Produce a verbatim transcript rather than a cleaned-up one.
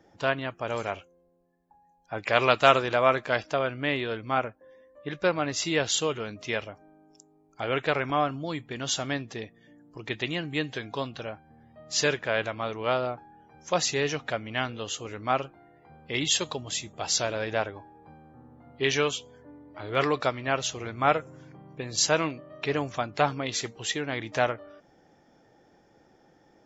montaña para orar. Al caer la tarde la barca estaba en medio del mar y él permanecía solo en tierra. Al ver que remaban muy penosamente porque tenían viento en contra, cerca de la madrugada, fue hacia ellos caminando sobre el mar e hizo como si pasara de largo. Ellos, al verlo caminar sobre el mar, pensaron que era un fantasma y se pusieron a gritar: